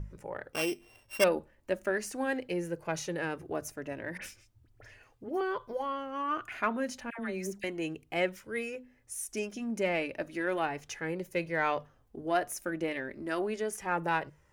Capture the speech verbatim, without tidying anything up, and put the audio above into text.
for, right? So the first one is the question of what's for dinner. Wah, wah. How much time are you spending every stinking day of your life trying to figure out what's for dinner? No, we just had that